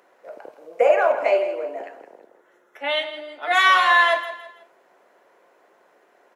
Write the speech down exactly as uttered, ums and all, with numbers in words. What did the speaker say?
They don't pay you enough. Congrats!